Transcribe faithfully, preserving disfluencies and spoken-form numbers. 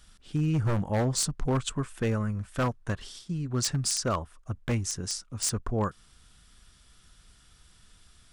He whom all supports were failing felt that he was himself a basis of support.